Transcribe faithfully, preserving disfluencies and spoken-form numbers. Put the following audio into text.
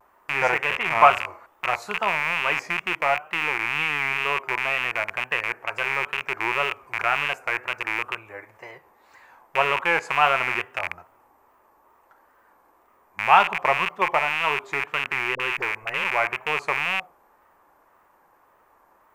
ఇదైతే ఇంపాసిబుల్. ప్రస్తుతం వైసీపీ పార్టీలో ఎన్ని లోట్లు ఉన్నాయనే దానికంటే ప్రజల్లోకి వెళ్తే, రూరల్ గ్రామీణ స్థాయి ప్రజల్లోకి వెళ్ళి అడిగితే వాళ్ళు ఒకే సమాధానమే చెప్తా ఉన్నారు. మాకు ప్రభుత్వ పరంగా వచ్చేటువంటి ఏవైతే ఉన్నాయో వాటి కోసము